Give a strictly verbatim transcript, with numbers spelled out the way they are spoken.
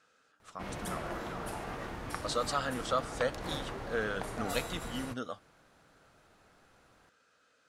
fremmeste navn. Og så tager han jo så fat i øh, nogle rigtige begivenheder.